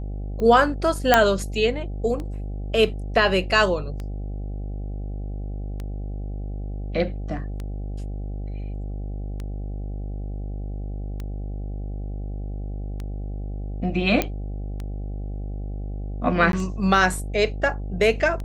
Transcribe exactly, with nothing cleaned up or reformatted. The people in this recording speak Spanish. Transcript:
¿Cuántos lados tiene un heptadecágono? Hepta. ¿Diez? ¿O más? Más hepta, deca,